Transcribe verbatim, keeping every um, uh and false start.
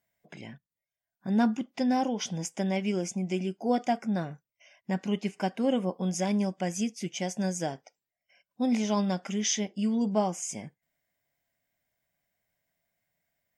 Она будто нарочно становилась недалеко от окна, напротив которого он занял позицию час назад. Он лежал на крыше и улыбался.